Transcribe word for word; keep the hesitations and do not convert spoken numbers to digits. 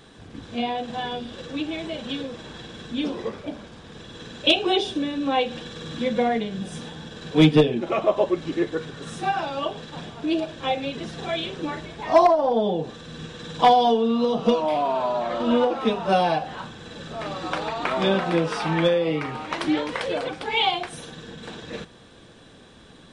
And um, we hear that you, you Englishmen like your gardens. We do. Oh dear. So, we, I made this for you, Market House. Oh! Oh, look. Oh. Look at that. Oh. Goodness me. And now that he's a prince,